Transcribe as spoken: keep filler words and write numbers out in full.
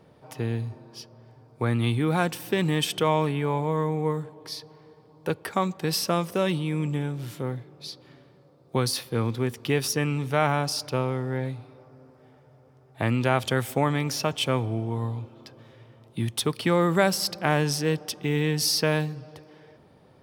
this. When you had finished all your works, the compass of the universe was filled with gifts in vast array. And after forming such a world, you took your rest, as it is said.